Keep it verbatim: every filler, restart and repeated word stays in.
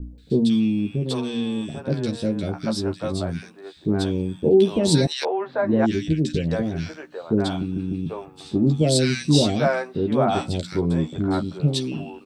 좀 저는 아까 잠깐 말씀드렸지만 좀 또 서울산 이야기를 들을 때마다 좀 부산, 시안 이런 데 가끔 가끔 참